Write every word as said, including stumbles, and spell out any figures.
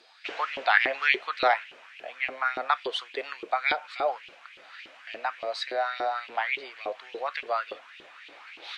Con hiện tại hai mươi cốt dài. Anh em nắp hộp số tiến lùi ba gác khá ổn. Nắp vào xe máy thì vào tour quá tuyệt vời rồi.